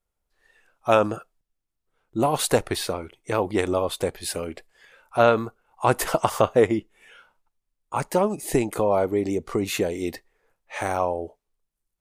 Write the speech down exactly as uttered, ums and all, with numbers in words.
Um, last episode. Oh yeah, last episode. Um, I, I, I don't think I really appreciated how